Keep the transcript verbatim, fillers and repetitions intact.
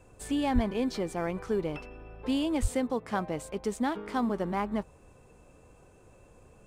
centimeters and inches are included. Being a simple compass, it does not come with a magnifying